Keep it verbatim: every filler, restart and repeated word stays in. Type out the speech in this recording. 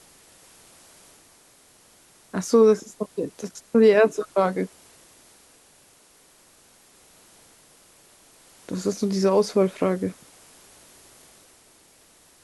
Ach so, das ist noch die, das ist nur die erste Frage. Das ist nur diese Auswahlfrage.